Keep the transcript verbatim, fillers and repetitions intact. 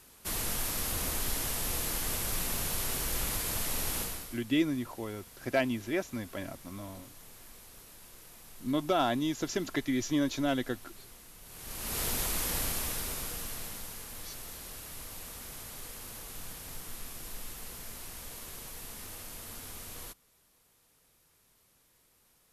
Людей на них ходят. Хотя они известные, понятно, но... Ну да, они совсем скатились. Они начинали как...